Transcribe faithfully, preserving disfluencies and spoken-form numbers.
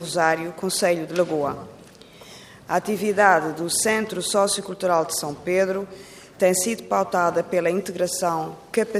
Rosário, Concelho de Lagoa. A atividade do Centro Sociocultural de São Pedro tem sido pautada pela integração, capacidade